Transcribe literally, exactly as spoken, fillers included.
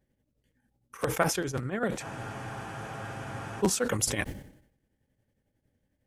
Professors Emeritus circumstance